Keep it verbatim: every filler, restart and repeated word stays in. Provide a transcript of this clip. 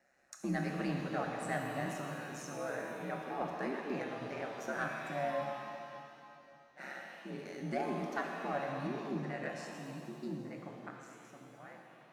Innan vi går in på dagens ämne så, så jag pratar ju en del om det också, att eh, det är ju tack vare min inre röst, min inre kompass som jag är